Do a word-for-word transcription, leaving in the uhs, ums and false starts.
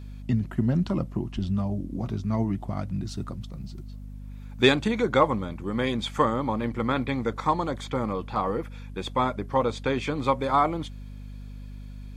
incremental approach is now what is now required in these circumstances. The Antigua government remains firm on implementing the common external tariff despite the protestations of the island's